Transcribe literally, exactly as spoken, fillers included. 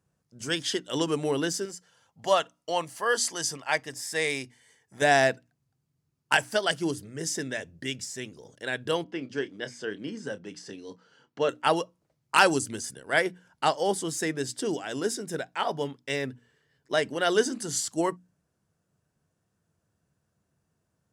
Drake shit a little bit more listens. But on first listen, I could say that I felt like it was missing that big single. And I don't think Drake necessarily needs that big single, but I, w- I was missing it, right? I'll also say this too. I listened to the album, and like when I listened to Scorp-